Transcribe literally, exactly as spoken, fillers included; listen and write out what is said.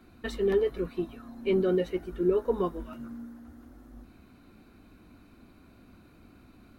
Nacional de Trujillo, en donde se tituló como abogado.